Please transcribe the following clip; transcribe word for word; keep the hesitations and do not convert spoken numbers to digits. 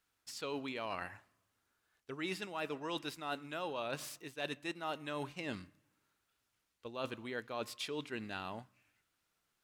So we are. The reason why the world does not know us is that it did not know him. Beloved, we are God's children now,